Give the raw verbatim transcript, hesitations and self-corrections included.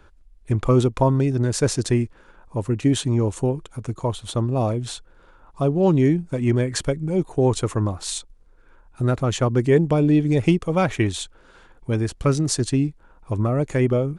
impose upon me the necessity of reducing your fort at the cost of some lives, I warn you that you may expect no quarter from us, and that I shall begin by leaving a heap of ashes where this pleasant city of Maracaibo